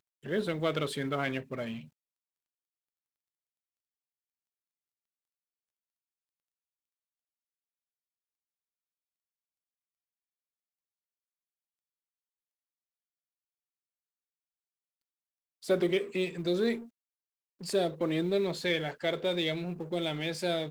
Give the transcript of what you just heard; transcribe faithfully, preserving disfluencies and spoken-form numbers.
Creo que son cuatrocientos años por ahí. O sea, tú que, eh, entonces, o sea, poniendo, no sé, las cartas, digamos, un poco en la mesa,